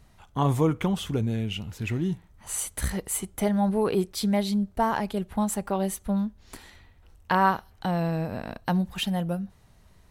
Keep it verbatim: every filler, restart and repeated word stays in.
Un volcan sous la neige, c'est joli. C'est, très, c'est tellement beau et t'imagines pas à quel point ça correspond à, euh, à mon prochain album.